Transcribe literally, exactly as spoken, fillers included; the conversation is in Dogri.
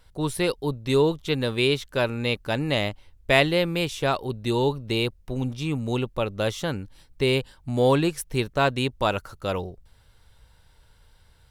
कुसै उद्योग च नवेश करने कन्नै पैह्‌लें म्हेशा उद्योग दे पूंजी मुल्ल प्रदर्शन ते मौलिक स्थिरता दी परख करो।